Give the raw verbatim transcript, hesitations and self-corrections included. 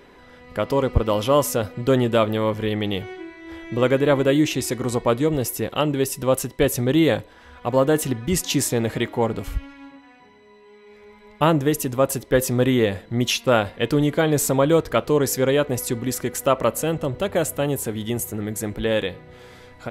который продолжался до недавнего времени. Благодаря выдающейся грузоподъемности Ан двести двадцать пять Мрия – обладатель бесчисленных рекордов. Ан двести двадцать пять Мрия – мечта. Это уникальный самолет, который с вероятностью близкой к ста процентам так и останется в единственном экземпляре.